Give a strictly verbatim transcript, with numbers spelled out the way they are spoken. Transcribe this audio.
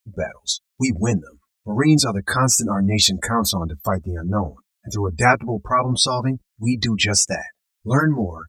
battles. We win them. Marines are the constant our nation counts on to fight the unknown. And through adaptable problem solving, we do just that. Learn more